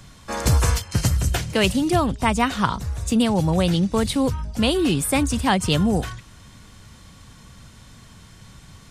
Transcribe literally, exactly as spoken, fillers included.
各位听众大家好，今天我们为您播出美语三级跳节目。